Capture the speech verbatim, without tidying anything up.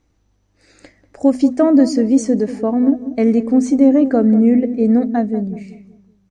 Profitant de ce vice de forme, elle les considérait comme nuls et non avenus.